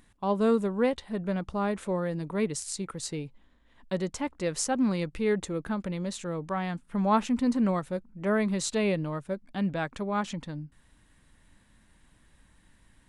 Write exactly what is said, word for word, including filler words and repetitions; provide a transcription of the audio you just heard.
Although the writ had been applied for in the greatest secrecy, a detective suddenly appeared to accompany Mister O'Brien from Washington to Norfolk during his stay in Norfolk and back to Washington.